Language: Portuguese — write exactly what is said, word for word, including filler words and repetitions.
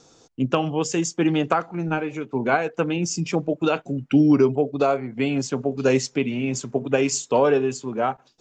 Então, você experimentar a culinária de outro lugar é também sentir um pouco da cultura, um pouco da vivência, um pouco da experiência, um pouco da história desse lugar.